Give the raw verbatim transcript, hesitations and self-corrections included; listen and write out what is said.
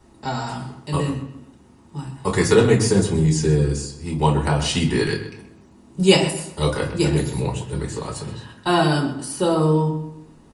Um, and oh. then what? Okay, so that makes sense when he says he wondered how she did it. Yes. Okay. Yes. That makes more. That makes a lot of sense. Um. So